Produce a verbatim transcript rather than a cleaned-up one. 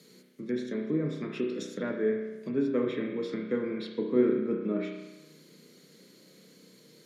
Występując naprzód estrady, odezwał się głosem pełnym spokoju i godności.